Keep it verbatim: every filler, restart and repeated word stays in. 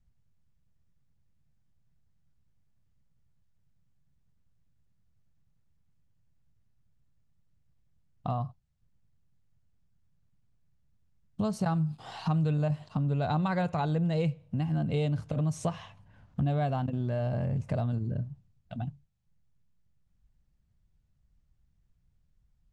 اه خلاص يا عم، الحمد لله الحمد لله. اهم حاجه اتعلمنا ايه، ان احنا ايه نختار ناس صح، ونبعد عن ال- الكلام ال- تمام.